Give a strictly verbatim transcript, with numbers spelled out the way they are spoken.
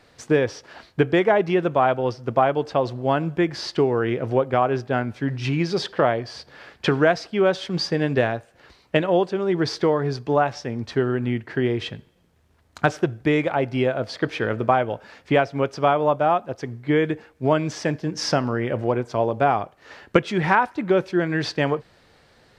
It's this. The big idea of the Bible is that the Bible tells one big story of what God has done through Jesus Christ to rescue us from sin and death and ultimately restore his blessing to a renewed creation. That's the big idea of Scripture, of the Bible. If you ask me what's the Bible about, that's a good one-sentence summary of what it's all about. But you have to go through and understand what